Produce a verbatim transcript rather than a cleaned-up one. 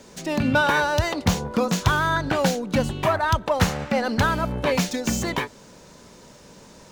In mind, cause I know just what I want, and I'm not afraid to sit